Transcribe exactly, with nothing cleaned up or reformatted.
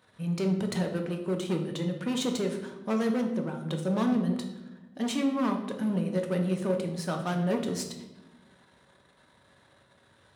seemed imperturbably good-humoured and appreciative while they went the round of the monument, and she remarked only that when he thought himself unnoticed,